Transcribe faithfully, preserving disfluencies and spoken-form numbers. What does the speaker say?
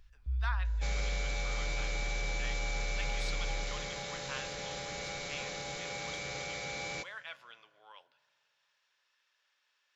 That is what you meant for our time today. Thank you so much for joining me for it, as always, and reinforcement with you wherever in the world.